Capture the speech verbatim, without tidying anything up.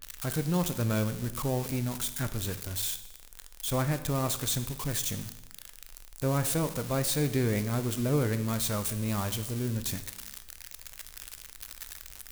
I could not at the moment recall Enoch's appositeness, so I had to ask a simple question, though I felt that by so doing I was lowering myself in the eyes of the lunatic.